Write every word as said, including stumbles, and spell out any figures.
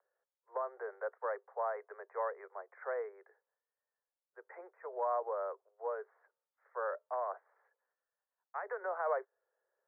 London. That's where I plied the majority of my trade. The pink chihuahua was, for us, I don't know how I